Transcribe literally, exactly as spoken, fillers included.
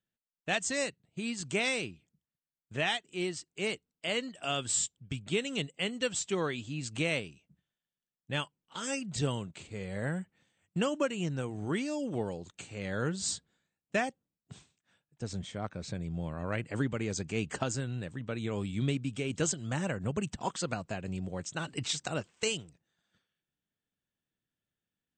That's it. He's gay. That is it. End of beginning and end of story. He's gay. Now, I don't care. Nobody in the real world cares. That doesn't shock us anymore, all right? Everybody has a gay cousin. Everybody, you know, you may be gay. It doesn't matter. Nobody talks about that anymore. It's not, it's just not a thing.